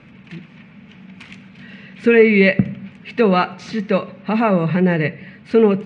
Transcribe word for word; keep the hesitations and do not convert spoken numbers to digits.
それゆえ人は父と母を離れ、その